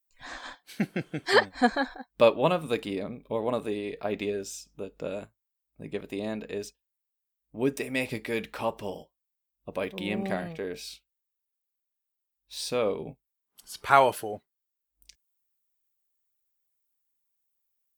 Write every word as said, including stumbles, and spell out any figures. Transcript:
But one of the Guillaume, or one of the ideas that uh, they give at the end is, would they make a good couple about Guillaume characters? So... It's powerful.